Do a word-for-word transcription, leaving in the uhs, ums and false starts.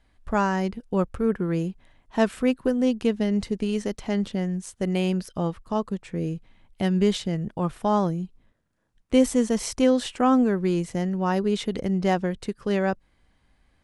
pride, or prudery, have frequently given to these attentions the names of coquetry, ambition, or folly. This is a still stronger reason why we should endeavor to clear up